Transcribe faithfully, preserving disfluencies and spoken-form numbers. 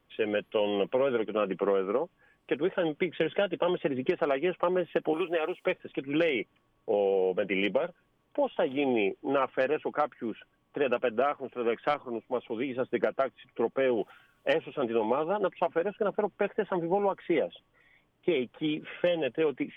με τον πρόεδρο και τον αντιπρόεδρο και του είχαν πει: ξέρεις κάτι, πάμε σε ριζικές αλλαγές, πάμε σε πολλούς νεαρούς παίκτες. Και του λέει ο Μεντιλίμπαρ: πώς θα γίνει να αφαιρέσω κάποιους τριανταπεντάχρονους, τριανταεξάχρονους που μας οδήγησαν στην κατάκτηση του τροπαίου, έσωσαν την ομάδα, να τους αφαιρέσω και να φέρω παίκτες αμφιβόλου αξίας. Και εκεί φαίνεται ότι